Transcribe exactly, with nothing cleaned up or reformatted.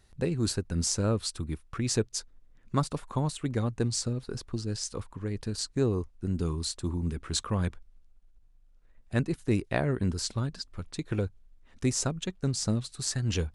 They who set themselves to give precepts must of course regard themselves as possessed of greater skill than those to whom they prescribe. And if they err in the slightest particular, they subject themselves to censure,